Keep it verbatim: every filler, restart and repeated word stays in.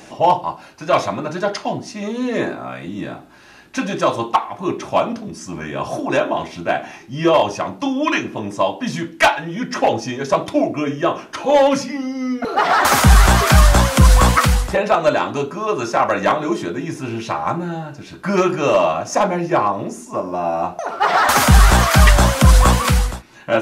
哇，这叫什么呢？这叫创新！哎呀，这就叫做打破传统思维啊！互联网时代要想独领风骚，必须敢于创新，要像兔哥一样创新。天上的两个鸽子，下边杨流血的意思是啥呢？就是哥哥下面痒死了。